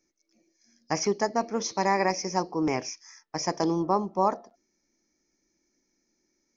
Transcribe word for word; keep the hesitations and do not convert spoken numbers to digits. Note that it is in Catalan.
La ciutat va prosperar gràcies al comerç, basat en un bon port.